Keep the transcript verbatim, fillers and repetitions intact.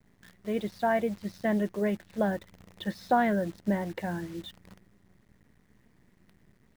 they decided to send a great flood to silence mankind.